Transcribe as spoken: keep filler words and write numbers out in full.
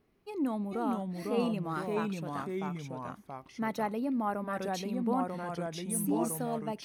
یه نومورا خیلی موفق شدن. مجله مارو مارو چیمبون سی سال و